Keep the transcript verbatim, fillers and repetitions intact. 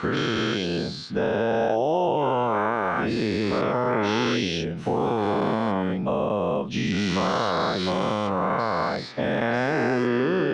Praise the Lord of Jesus Christ.